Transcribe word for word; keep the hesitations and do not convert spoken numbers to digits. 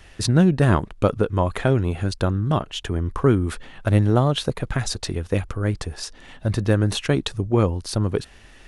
There's no doubt but that Marconi has done much to improve and enlarge the capacity of the apparatus and to demonstrate to the world some of its